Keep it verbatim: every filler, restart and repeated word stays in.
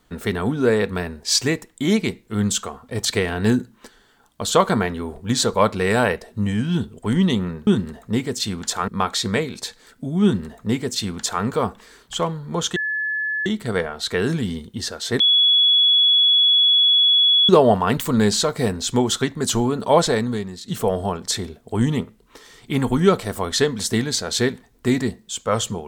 Man finder ud af, at man slet ikke ønsker at skære ned. Og så kan man jo lige så godt lære at nyde rygningen uden negative tanker maksimalt, uden negative tanker, som måske kan være skadelige i sig selv. Udover mindfulness, så kan små skridt-metoden også anvendes i forhold til rygning. En ryger kan for eksempel stille sig selv dette spørgsmål.